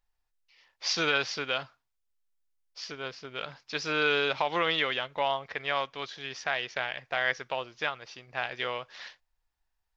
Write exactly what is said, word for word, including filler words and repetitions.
是的，是的，是的，是的，就是好不容易有阳光，肯定要多出去晒一晒，大概是抱着这样的心态就。